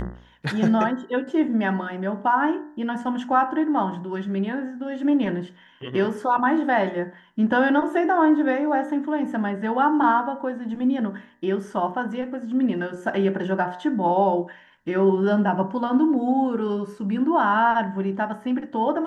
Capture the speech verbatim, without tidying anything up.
E nós, eu tive minha mãe e meu pai, e nós somos quatro irmãos, duas meninas e duas meninas. Eu Uhum. sou a mais velha. Então eu não sei de onde veio essa influência, mas eu amava coisa de menino. Eu só fazia coisa de menino. Eu saía para jogar futebol, eu andava pulando muro, subindo árvore, estava sempre toda